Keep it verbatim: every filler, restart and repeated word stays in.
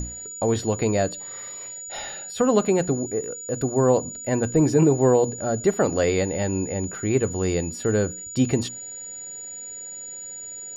always looking at, sort of looking at the at the world and the things in the world uh, differently and, and, and creatively, and sort of deconstructing.